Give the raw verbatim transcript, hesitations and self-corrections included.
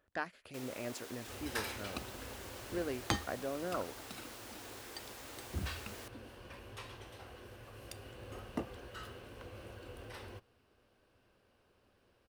Back came the answer in a feeble tone. Really, I don't know.